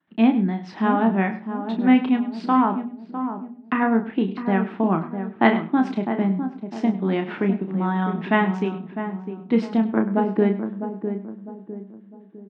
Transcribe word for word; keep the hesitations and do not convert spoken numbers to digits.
In this, however, to make him sob, I repeat, therefore, that it must have been simply a freak of my own fancy, distempered by good